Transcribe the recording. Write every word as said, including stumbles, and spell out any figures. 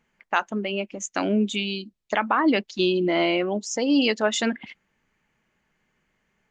tá também a questão de trabalho aqui, né? Eu não sei, eu tô achando.